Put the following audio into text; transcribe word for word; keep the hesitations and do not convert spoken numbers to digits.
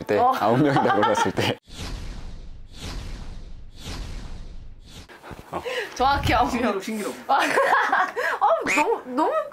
그때 어. 아홉 명이다 골랐을 때 어. 정확히 아홉 명. 신기록. 아, 너무 너무